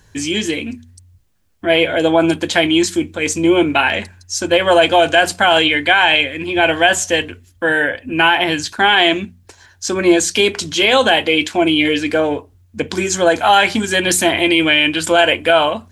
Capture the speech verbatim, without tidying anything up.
is using, right? Or the one that the Chinese food place knew him by. So they were like, oh, that's probably your guy. And he got arrested for not his crime. So when he escaped jail that day twenty years ago, the police were like, oh, he was innocent anyway, and just let it go.